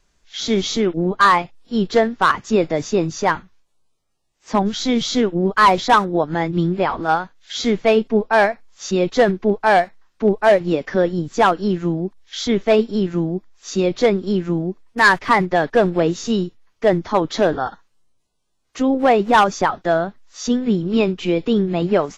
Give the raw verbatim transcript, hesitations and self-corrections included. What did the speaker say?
世事无碍，亦真法界的现象。从世事无碍上，我们明了了是非不二，邪正不二，不二也可以叫一如，是非一如，邪正一如，那看得更为细，更透彻了。诸位要晓得，心里面决定没有